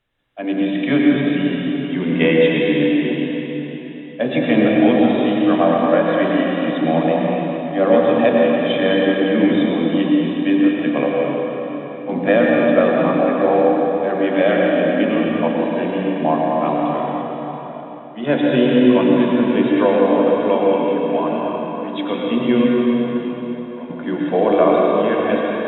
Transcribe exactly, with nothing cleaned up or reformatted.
I mean, it's good to see you engage with me. As you can also see from our press release this morning, we are also happy to share good news on E T F's business development. Compared to twelve months ago, where we were in the middle of the semi market downturn. We have seen consistently strong order flow in Q one, which continued from Q four last year as